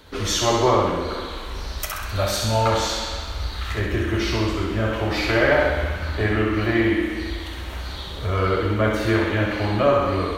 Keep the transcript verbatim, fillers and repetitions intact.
Sois bon. La semence est quelque chose de bien trop cher et le blé, euh, une matière bien trop noble